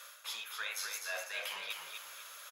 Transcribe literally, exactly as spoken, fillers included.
key phrases that they can use.